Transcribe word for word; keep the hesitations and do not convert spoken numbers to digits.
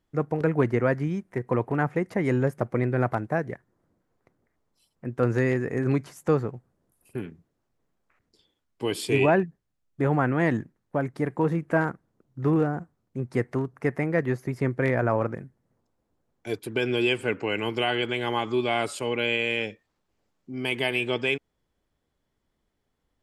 Lo ponga el huellero allí, te coloca una flecha y él lo está poniendo en la pantalla. Entonces es muy chistoso. Hmm. Pues sí. Igual, viejo Manuel, cualquier cosita, duda, inquietud que tenga, yo estoy siempre a la orden. Estupendo, Jeffer. Pues en otra que tenga más dudas sobre mecánico